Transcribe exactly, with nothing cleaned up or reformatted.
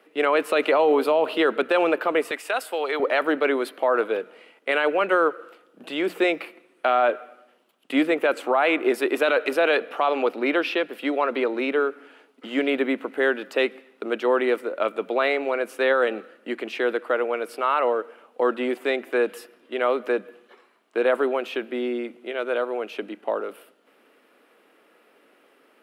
You know, it's like, oh, it was all here. But then when the company's successful, it, everybody was part of it. And I wonder, do you think, uh, do you think that's right? Is, it, is, that a, is that a problem with leadership? If you want to be a leader, you need to be prepared to take the majority of the, of the blame when it's there, and you can share the credit when it's not? Or, or do you think that, you know, that, that everyone should be, you know, that everyone should be part of